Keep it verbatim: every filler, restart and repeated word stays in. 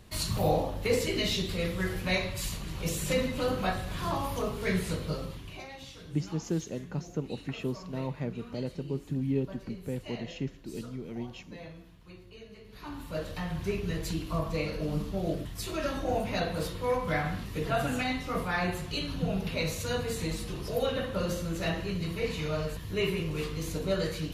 Score. This initiative reflects a simple but powerful principle. Businesses and custom officials now have a palatable two-year to prepare for the shift to a new arrangement. Within the comfort and dignity of their own home. Through the Home Helpers Program, the government provides in-home care services to older persons and individuals living with disability.